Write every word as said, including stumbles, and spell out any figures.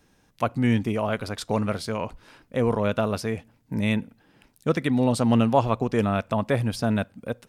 vaikka myyntiä aikaiseksi, konversio, euroja ja tällaisia, niin jotenkin mulla on semmoinen vahva kutina, että on tehnyt sen, että, että